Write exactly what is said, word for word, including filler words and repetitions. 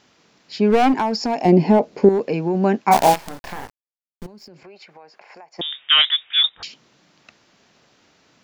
She ran outside and helped pull a woman out of her car, most of which was flattened.